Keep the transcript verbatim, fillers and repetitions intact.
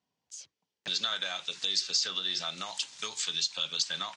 There's no doubt that these facilities are not built for this purpose. They're not